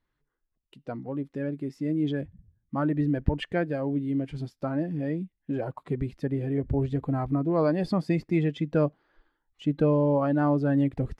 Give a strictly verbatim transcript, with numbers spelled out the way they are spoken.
keď tam boli v tej veľkej sieni, že mali by sme počkať a uvidíme, čo sa stane, hej, že ako keby chceli Harryho použiť ako návnadu, ale nie som si istý, že či to, či to aj naozaj niekto